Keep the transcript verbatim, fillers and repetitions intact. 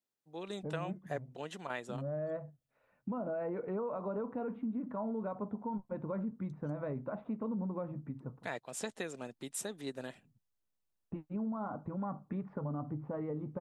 Bolo, É então, muito é bom. bom demais, ó. É. Mano, é, eu, eu- agora eu quero te indicar um lugar pra tu comer. Tu gosta de pizza, né, velho? Acho que todo mundo gosta de pizza, pô. É, com certeza, mano. Pizza é vida, né? Tem uma, tem uma pizza, mano, uma pizzaria ali